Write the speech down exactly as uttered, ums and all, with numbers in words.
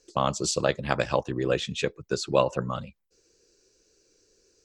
responses so that I can have a healthy relationship with this wealth or money.